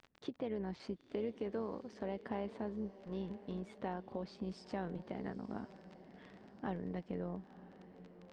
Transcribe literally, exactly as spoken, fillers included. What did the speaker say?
来てるの知ってるけど、それ返さずにインスタ更新しちゃうみたいなのがあるんだけど、